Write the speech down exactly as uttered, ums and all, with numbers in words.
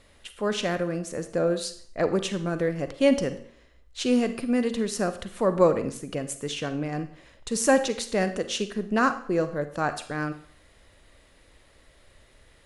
foreshadowings as those at which her mother had hinted, she had committed herself to forebodings against this young man to such extent that she could not wheel her thoughts round